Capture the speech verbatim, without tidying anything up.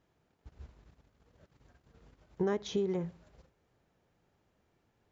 на чиле